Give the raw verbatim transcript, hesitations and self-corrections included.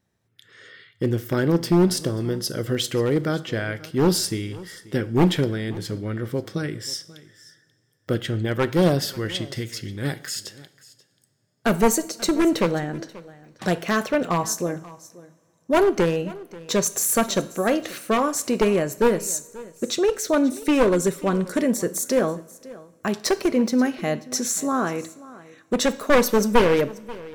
In the final two installments of her story about Jack, you'll see that Winterland is a wonderful place. But you'll never guess where she takes you next. A Visit to Winterland by Catherine Ostler. One day, just such a bright, frosty day as this, which makes one feel as if one couldn't sit still, I took it into my head to slide, which of course was very